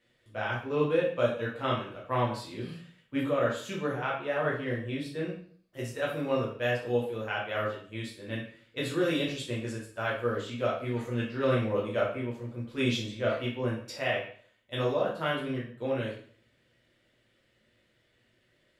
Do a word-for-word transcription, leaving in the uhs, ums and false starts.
back a little bit, but they're coming, I promise you. We've got our super happy hour here in Houston. It's definitely one of the best oil field happy hours in Houston. And it's really interesting because it's diverse. You got people from the drilling world, you got people from completions, you got people in tech. And a lot of times when you're going to